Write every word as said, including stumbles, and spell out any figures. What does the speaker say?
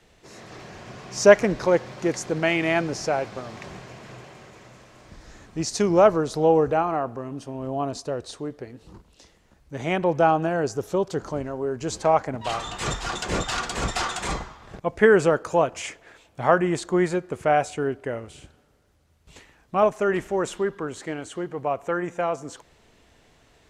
Second click gets the main and the side broom. These two levers lower down our brooms when we want to start sweeping. The handle down there is the filter cleaner we were just talking about. Up here is our clutch. The harder you squeeze it, the faster it goes. Model thirty-four sweeper is going to sweep about thirty thousand square